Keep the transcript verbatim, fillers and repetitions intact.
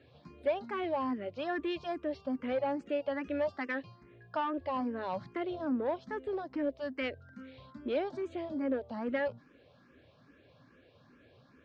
前回はラジオ ディージェー として対談していただきましたが、今回はお二人のもう一つの共通点、ミュージシャンでの対談。